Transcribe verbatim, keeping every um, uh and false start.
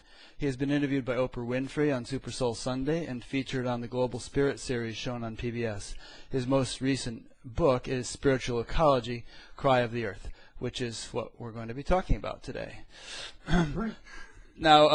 He has been interviewed by Oprah Winfrey on Super Soul Sunday and featured on the Global Spirit series shown on P B S. His most recent book is Spiritual Ecology, Cry of the Earth, which is what we're going to be talking about today. Now,